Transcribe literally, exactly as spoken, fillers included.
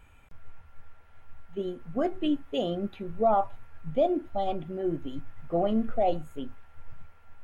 The would-be theme to Roth's then-planned movie, Going Crazy!